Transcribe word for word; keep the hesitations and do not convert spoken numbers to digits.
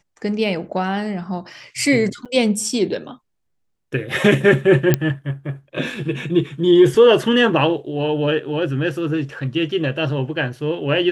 跟电有关，然后是嗯，充电器，对吗？对，你你你说的充电宝，我我我准备说是很接近的，但是我不敢说，我要一